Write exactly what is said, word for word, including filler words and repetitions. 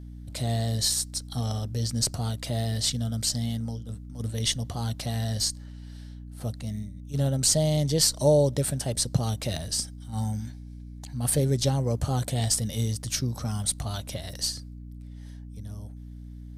podcast, uh, business podcast, you know what I'm saying, Motiv- motivational podcast, fucking, you know what I'm saying, just all different types of podcasts. Um, my favorite genre of podcasting is the True Crimes podcast.